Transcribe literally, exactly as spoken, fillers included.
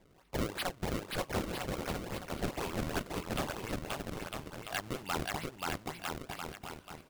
nhưng mà nhưng mà